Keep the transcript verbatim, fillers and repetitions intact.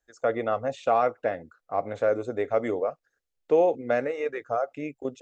जिसका कि नाम है शार्क टैंक। आपने शायद उसे देखा भी होगा। तो मैंने ये देखा कि कुछ